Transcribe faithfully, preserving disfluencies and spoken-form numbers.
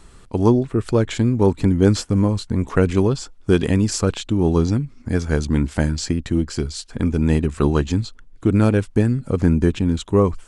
A little reflection will convince the most incredulous that any such dualism, as has been fancied to exist in the native religions, could not have been of indigenous growth.